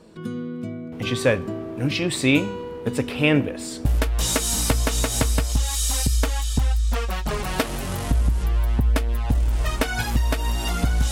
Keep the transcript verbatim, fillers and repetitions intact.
And she said, "Don't you see? It's a canvas."